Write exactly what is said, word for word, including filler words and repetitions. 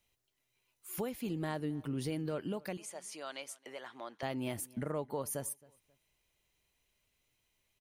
Fue filmado incluyendo localizaciones de las montañas rocosas